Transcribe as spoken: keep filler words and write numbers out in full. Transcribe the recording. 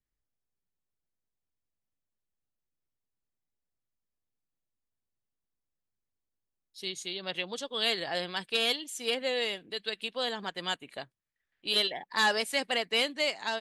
Sí, sí, yo me río mucho con él. Además que él sí es de, de tu equipo de las matemáticas. Y él a veces pretende,